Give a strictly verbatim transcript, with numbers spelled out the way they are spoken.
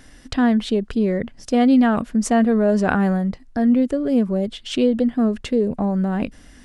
time she appeared, standing out from Santa Rosa Island, under the lee of which she had been hove to all night.